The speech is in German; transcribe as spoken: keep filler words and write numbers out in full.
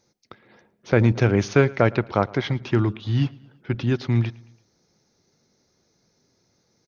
Sein Interesse galt der praktischen Theologie, für die er zum